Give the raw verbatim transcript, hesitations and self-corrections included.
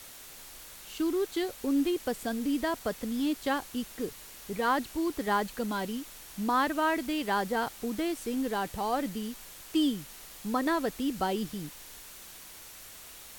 शुरू च उं'दी पसंदीदा पत्नियें चा इक, राजपूत राजकमारी, मारवाड़ दे राजा उदय सिंह राठौर दी धीऽ, मनावती बाई ही।